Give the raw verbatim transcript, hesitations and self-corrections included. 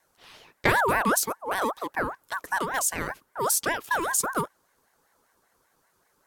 I notice many people look at myself and still feel so.